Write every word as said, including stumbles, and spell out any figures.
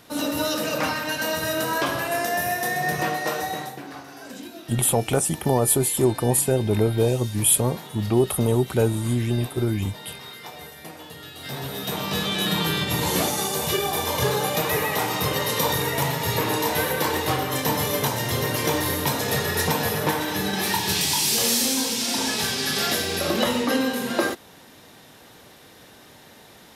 Ils sont classiquement associés au cancer de l'ovaire, du sein ou d'autres néoplasies gynécologiques.